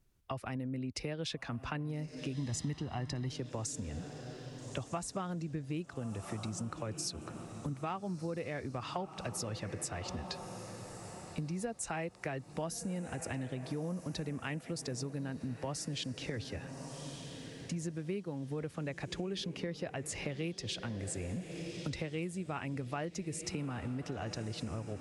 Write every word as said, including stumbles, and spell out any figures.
auf eine militärische Kampagne gegen das mittelalterliche Bosnien. Doch was waren die Beweggründe für diesen Kreuzzug? Und warum wurde er überhaupt als solcher bezeichnet? In dieser Zeit galt Bosnien als eine Region unter dem Einfluss der sogenannten Bosnischen Kirche. Diese Bewegung wurde von der katholischen Kirche als häretisch angesehen und Häresie war ein gewaltiges Thema im mittelalterlichen Europa.